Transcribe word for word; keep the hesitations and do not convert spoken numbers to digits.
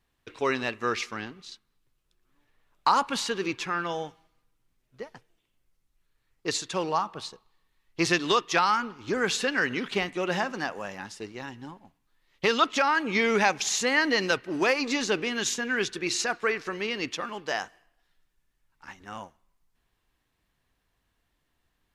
according to that verse, friends. Opposite of eternal death. It's the total opposite. He said, look, John, you're a sinner and you can't go to heaven that way. I said, yeah, I know. Hey, look, John, you have sinned and the wages of being a sinner is to be separated from me in eternal death. I know.